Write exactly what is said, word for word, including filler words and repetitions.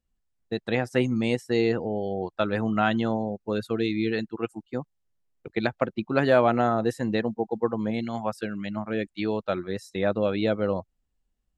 de tres a seis meses o tal vez un año puedes sobrevivir en tu refugio. Creo que las partículas ya van a descender un poco por lo menos, va a ser menos radiactivo, tal vez sea todavía, pero